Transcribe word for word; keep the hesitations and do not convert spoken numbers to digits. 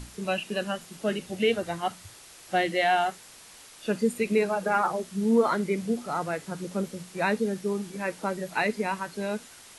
zum Beispiel, dann hast du voll die Probleme gehabt, weil der Statistiklehrer da auch nur an dem Buch gearbeitet hat. Du konntest die alte Version, die halt quasi das alte Jahr hatte,